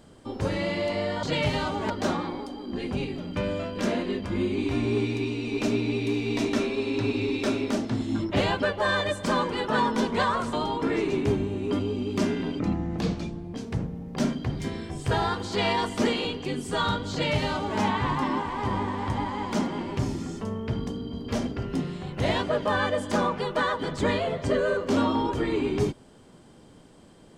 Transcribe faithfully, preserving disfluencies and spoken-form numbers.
Well, down along the hill, let it be. Everybody's talking about the gospel real. Some shall sink and some shall rise. Everybody's talking about the train to glory.